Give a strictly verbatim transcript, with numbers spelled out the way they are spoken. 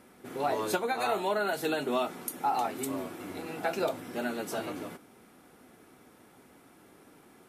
Buhay. Sa pagkakaroon, ah. mura na silang dua. Ah, ah. Yung, oh. yung tatlo. Ganun lang sa tatlo.